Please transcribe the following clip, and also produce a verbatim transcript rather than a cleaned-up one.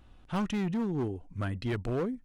How do you do, my dear boy?